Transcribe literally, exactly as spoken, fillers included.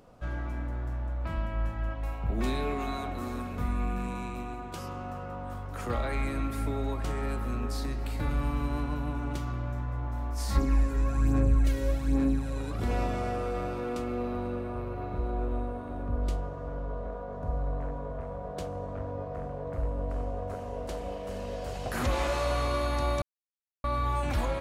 We're on our knees, crying for heaven to come to